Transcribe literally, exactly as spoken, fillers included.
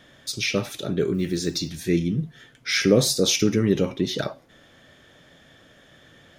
Wissenschaft an der Universität Wien, schloss das Studium jedoch nicht ab.